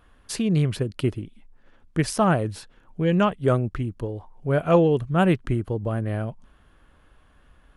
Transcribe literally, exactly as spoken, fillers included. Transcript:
"Seen him," said Kitty. "Besides, we're not young people. We're old, married people by now."